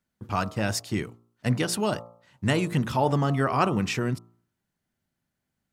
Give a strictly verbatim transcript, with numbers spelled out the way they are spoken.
podcast queue. And guess what? Now you can call them on your auto insurance